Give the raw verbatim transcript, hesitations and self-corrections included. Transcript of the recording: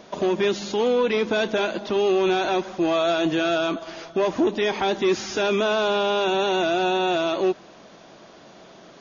في الصور فتأتون أفواجا وفتحت السماء